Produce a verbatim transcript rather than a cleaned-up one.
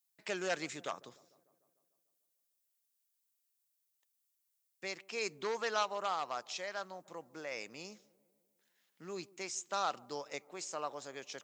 Che lui ha rifiutato. Perché dove lavorava c'erano problemi, lui testardo, e questa è la cosa che ho cercato